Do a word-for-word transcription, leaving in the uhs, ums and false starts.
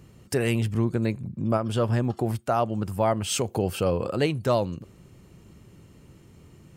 trainingsbroek en ik maak mezelf helemaal comfortabel met warme sokken of zo. Alleen dan.